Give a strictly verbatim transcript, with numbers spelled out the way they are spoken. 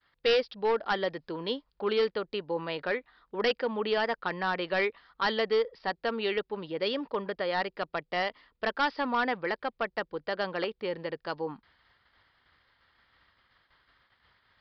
Baseboard அல்லது துணி, குளியல் தொட்டி பொம்மைகள், உடைக்க முடியாத கண்ணாடிகள் அல்லது சத்தம் எழுப்பும் எதையும் கொண்டு தயாரிக்கப்பட்ட பிரகாசமான விளக்கப்பட்ட புத்தகங்களைத் தேர்ந்தெடுக்கவும்.